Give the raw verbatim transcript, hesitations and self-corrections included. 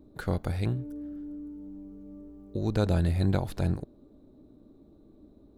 Körper hängen oder deine Hände auf deinen